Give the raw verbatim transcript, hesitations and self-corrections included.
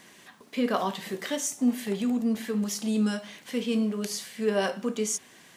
Pilgerorte für Christen, für Juden, für Muslime, für Hindus, für Buddhisten.